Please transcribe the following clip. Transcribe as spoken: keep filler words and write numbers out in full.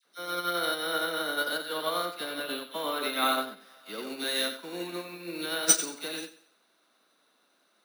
وما أدراك ما القارعة يوم يكون الناس كالفراش